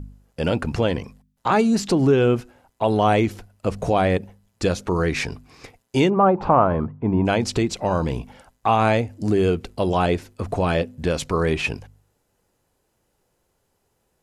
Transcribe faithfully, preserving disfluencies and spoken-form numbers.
and uncomplaining. I used to live a life of quiet desperation. In my time in the United States Army, I lived a life of quiet desperation.